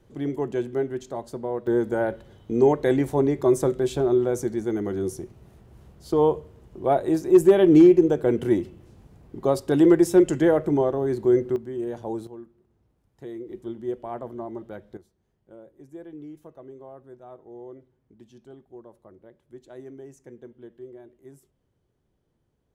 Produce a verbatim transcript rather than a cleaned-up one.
Supreme Court judgment which talks about uh, that no telephonic consultation unless it is an emergency. So uh, is, is there a need in the country? Because telemedicine today or tomorrow is going to be a household thing. It will be a part of normal practice. Uh, is there a need for coming out with our own digital code of conduct, which I M A is contemplating and is